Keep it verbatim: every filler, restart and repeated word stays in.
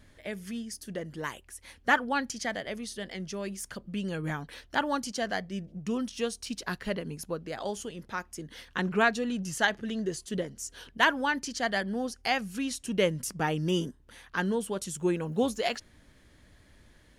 every student likes, that one teacher that every student enjoys being around, that one teacher that they don't just teach academics, but they are also impacting and gradually discipling the students, that one teacher that knows every student by name and knows what is going on, goes the extra